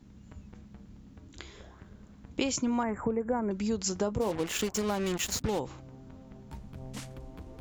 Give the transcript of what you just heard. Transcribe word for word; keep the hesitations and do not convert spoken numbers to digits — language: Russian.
песня мои хулиганы бьют за добро, большие дела меньше слов.